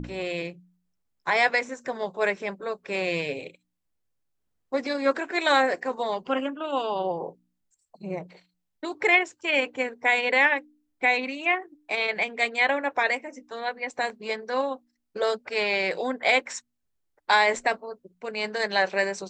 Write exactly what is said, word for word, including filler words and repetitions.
que hay a veces como, por ejemplo, que, pues yo, yo creo que lo, como, por ejemplo, eh, ¿tú crees que, que caerá, caería en engañar a una pareja si todavía estás viendo lo que un ex ah, está pu- poniendo en las redes sociales?